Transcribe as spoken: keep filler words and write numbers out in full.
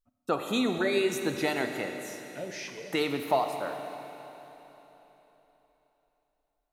So he raised the Jenner kids. Oh, shit. David Foster.